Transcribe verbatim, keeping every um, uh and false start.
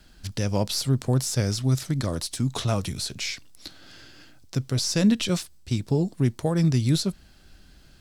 The DevOps report says with regards to cloud usage. The percentage of people reporting the use of